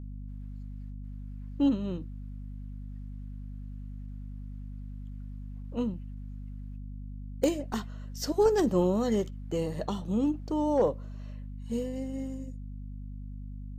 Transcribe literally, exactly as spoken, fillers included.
うんうん。うん。え、あ、そうなのあれって。あ、本当。へえ。